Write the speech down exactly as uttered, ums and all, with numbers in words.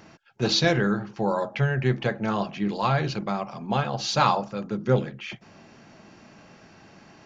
The Centre for Alternative Technology lies about a mile south of the village.